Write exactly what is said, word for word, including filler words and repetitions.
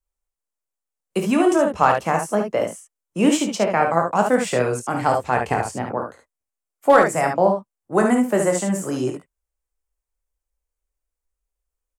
If you enjoy podcasts like this, you should check out our other shows on Health Podcast Network. For example, Women Physicians Lead,